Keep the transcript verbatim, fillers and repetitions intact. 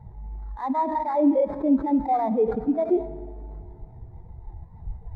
আদার time extension করা হয়েছে, ঠিক আছে?